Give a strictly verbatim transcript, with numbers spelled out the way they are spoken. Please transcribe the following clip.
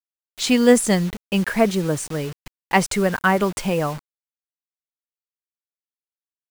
She listened incredulously, as to an idle tale.